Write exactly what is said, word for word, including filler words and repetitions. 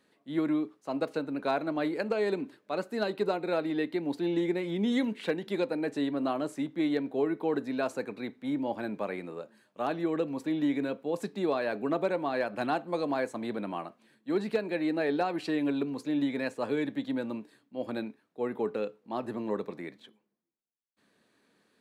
ഈ ഒരു സന്ദർശനത്തിന് കാരണമായി. എന്തായാലും പലസ്തീൻ ഐക്യദാർഢ്യ റാലിയിലേക്ക് മുസ്ലിം ലീഗിനെ ഇനിയും ക്ഷണിക്കുക തന്നെ ചെയ്യുമെന്നാണ് C P I M Kozhikode ജില്ലാ സെക്രട്ടറി പി മോഹനൻ പറയുന്നത്. റാലിയോട് മുസ്ലിം ലീഗിന് പോസിറ്റീവായ, ഗുണപരമായ, ധനാത്മകമായ സമീപനമാണ്. യോജിക്കാൻ കഴിയുന്ന എല്ലാ വിഷയങ്ങളിലും മുസ്ലിം ലീഗിനെ സഹകരിപ്പിക്കുമെന്നും മോഹനൻ കോഴിക്കോട്ട് മാധ്യമങ്ങളോട് പ്രതികരിച്ചു.